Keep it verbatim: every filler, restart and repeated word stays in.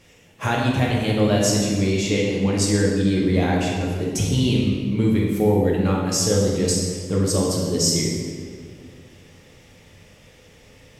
How do you kind of handle that situation, and what is your immediate reaction of the team moving forward and not necessarily just the results of this year?